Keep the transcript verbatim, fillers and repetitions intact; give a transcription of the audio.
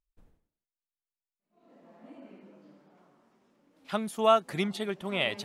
향수와 그림책을 통해